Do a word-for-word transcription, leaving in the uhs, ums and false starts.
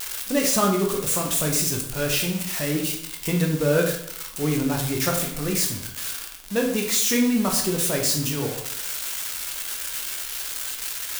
The next time you look at the front faces of Pershing, Haig, Hindenburg, or even that of your traffic policeman, note the extremely muscular face and jaw.